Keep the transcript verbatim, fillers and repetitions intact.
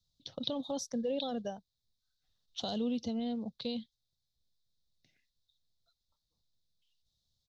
قلت لهم خلاص اسكندريه الغردقه. فقالوا لي تمام اوكي.